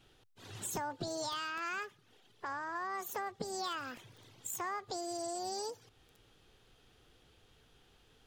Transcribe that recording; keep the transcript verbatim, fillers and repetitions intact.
Sophia, oh Sophia, Sophie.